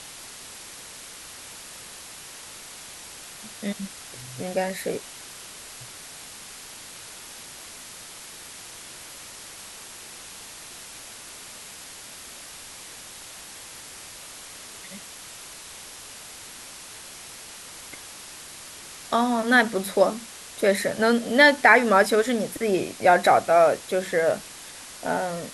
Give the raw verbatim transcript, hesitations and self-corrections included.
嗯，应该是。哦，那不错，确实能。那打羽毛球是你自己要找到，就是，嗯。